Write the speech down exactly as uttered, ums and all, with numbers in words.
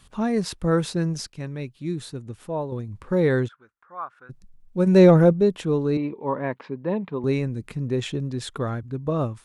Pious persons can make use of the following prayers with profit when they are habitually or accidentally in the condition described above.